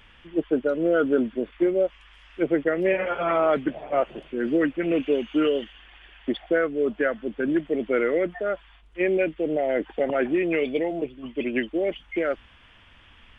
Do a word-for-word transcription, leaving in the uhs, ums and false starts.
σε καμία διαλυτοσφίδα και σε καμία αντιπαράθεση. Εγώ εκείνο το οποίο πιστεύω ότι αποτελεί προτεραιότητα είναι το να ξαναγίνει ο δρόμος λειτουργικός και